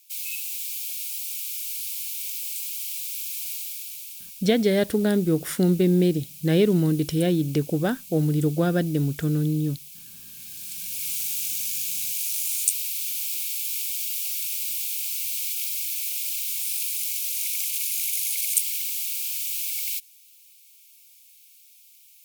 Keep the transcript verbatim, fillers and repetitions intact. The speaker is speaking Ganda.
Jjajja yatugambye okufumba emmere naye lumonde teyayidde kuba omuliro gwabadde mutono nnyo.